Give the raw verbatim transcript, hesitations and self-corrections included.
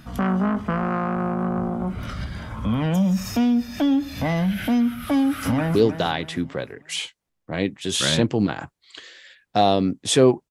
Will die to predators, right? Just right. simple math. Um, so